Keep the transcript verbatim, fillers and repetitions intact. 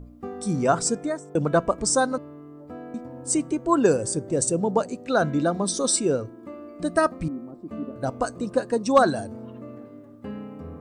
Kia sentiasa mendapat pesanan. Siti pula sentiasa membuat iklan di laman sosial tetapi masih tidak dapat tingkatkan jualan.